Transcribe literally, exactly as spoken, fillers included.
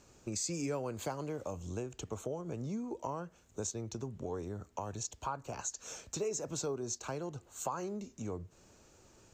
He's C E O and founder of Live to Perform, and you are listening to the Warrior Artist Podcast. Today's episode is titled Find Your